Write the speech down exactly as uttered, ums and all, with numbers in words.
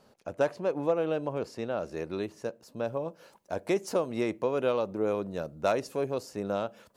A tak jsme uvarili mého syna a zjedli jsme ho. A keď som jej povedala druhého dňa, daj svojho syna,